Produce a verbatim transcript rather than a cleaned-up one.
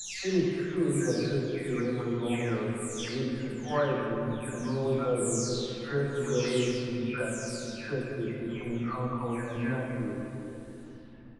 Any truth that is true in the moment is quietly and rolled over the strict relationship that existed between Uncle and nephew.